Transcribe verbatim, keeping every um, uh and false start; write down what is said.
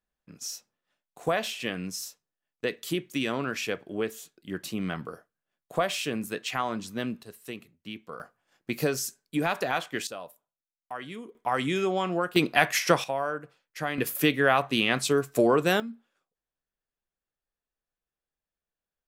Questions that keep the ownership with your team member. Questions that challenge them to think deeper. Because you have to ask yourself, are you, are you the one working extra hard trying to figure out the answer for them?